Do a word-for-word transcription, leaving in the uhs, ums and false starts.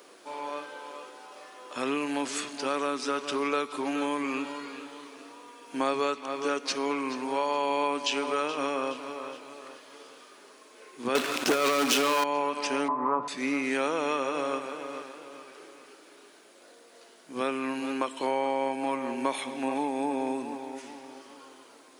المفترضة لكم المودة الواجبة والدرجات الرفيعة والمقام المحمود